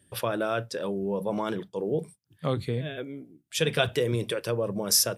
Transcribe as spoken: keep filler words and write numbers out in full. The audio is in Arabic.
كفالات أو ضمان القروض. أوكي. شركات تأمين تعتبر مؤسسات